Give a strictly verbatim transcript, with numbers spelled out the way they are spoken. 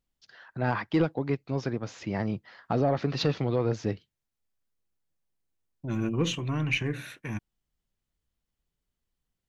انا هحكي لك وجهة نظري، بس يعني عايز اعرف انت شايف الموضوع ده ازاي. آه، بص والله أنا شايف